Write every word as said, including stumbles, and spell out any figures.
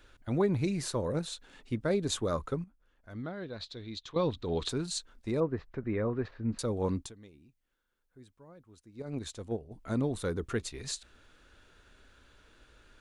And when he saw us, he bade us welcome, and married us to his twelve daughters, the eldest to the eldest, and so on to me, whose bride was the youngest of all, and also the prettiest.